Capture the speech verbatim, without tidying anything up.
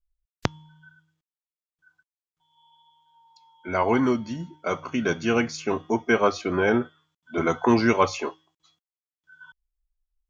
La Renaudie a pris la direction opérationnelle de la conjuration.